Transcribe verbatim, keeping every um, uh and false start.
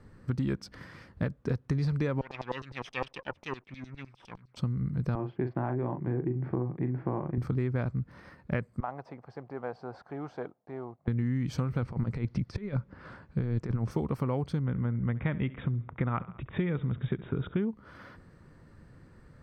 Fordi at, at, at det er ligesom der, hvor der har været den her største opgaveglidning, som, som der også bliver snakket om uh, inden, for, inden, for, inden for lægeverdenen. At mange ting, for eksempel det at sidde og skrive selv, det er jo det nye i sundhedsplatform, man kan ikke diktere. Uh, det er nogle få, der får lov til, men man, man kan ikke som generelt diktere, så man skal selv sidde og skrive.